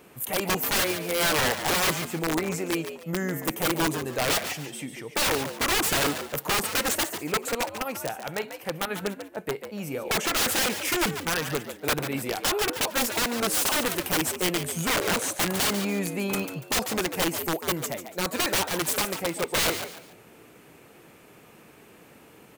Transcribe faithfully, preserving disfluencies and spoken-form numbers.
cable frame here, or allows you to more easily move the cables in the direction that suits your build, but also, of course, it aesthetically looks a lot nicer and make management a bit easier. Or should I say, should management a little bit easier. I'm going to put this on the side of the case in exhaust, and then use the bottom of the case for intake. Now to do that, I need to stand the case up right